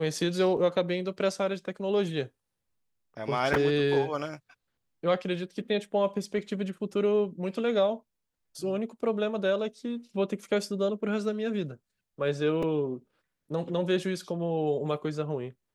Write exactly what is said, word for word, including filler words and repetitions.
conhecidos, eu, eu acabei indo para essa área de tecnologia. É uma área muito Porque boa, né? eu acredito que tem, tipo, uma perspectiva de futuro muito legal. O único problema dela é que vou ter que ficar estudando pro resto da minha vida. Mas eu não, não vejo isso como uma coisa ruim.